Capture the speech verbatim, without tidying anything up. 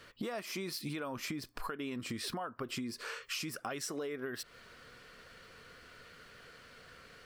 Yeah, she's, you know, she's pretty and she's smart, but she's she's isolated herself.